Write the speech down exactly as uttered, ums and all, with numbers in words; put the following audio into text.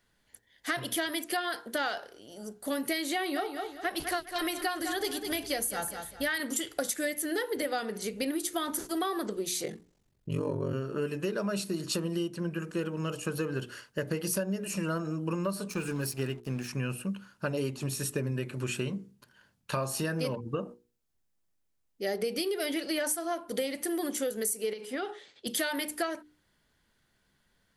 Hem ikametgahda kontenjan yok, hem ikametgah dışına da gitmek yasak. Yani bu çocuk açık öğretimden mi devam edecek? Benim hiç mantığım almadı bu işi. Yok, ö- öyle değil ama işte ilçe milli eğitim müdürlükleri bunları çözebilir. E peki sen ne düşünüyorsun? Bunun nasıl çözülmesi gerektiğini düşünüyorsun? Hani eğitim sistemindeki bu şeyin. Tavsiyen ne De- oldu? ya dediğin gibi öncelikle yasal hak bu. Devletin bunu çözmesi gerekiyor. İkametgah